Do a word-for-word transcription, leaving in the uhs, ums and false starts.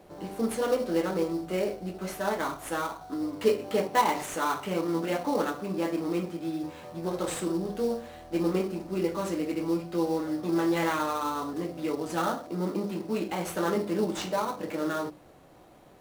il funzionamento della mente di questa ragazza mh, che, che è persa, che è un'ubriacona, quindi ha dei momenti di, di vuoto assoluto, dei momenti in cui le cose le vede molto in maniera nebbiosa, i momenti in cui è estremamente lucida perché non ha